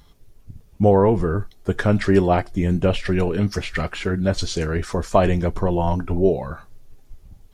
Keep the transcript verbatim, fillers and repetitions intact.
Moreover, the country lacked the industrial infrastructure necessary for fighting a prolonged war.